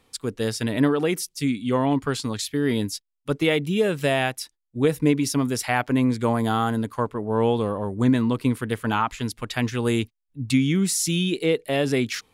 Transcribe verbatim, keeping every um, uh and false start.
with this, and it, and it relates to your own personal experience. But the idea that with maybe some of this happenings going on in the corporate world, or, or women looking for different options potentially, do you see it as a